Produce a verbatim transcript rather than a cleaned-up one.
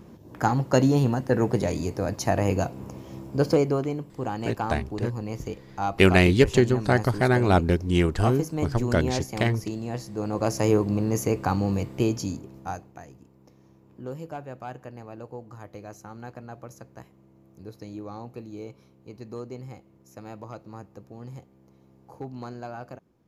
काम करिए ही मत, रुक जाइए तो अच्छा रहेगा। दोस्तों ये दो दिन पुराने काम पूरे होने से आप điều này giúp cho chúng ta có khả năng làm được nhiều thứ mà không cần sự can seniors दोनों का सहयोग मिलने से कामों में तेजी आ पाएगी। लोहे का व्यापार करने वालों को घाटे का सामना करना पड़ सकता है। दोस्तों युवाओं के लिए ये तो दो दिन है, समय बहुत महत्वपूर्ण है, खूब मन लगाकर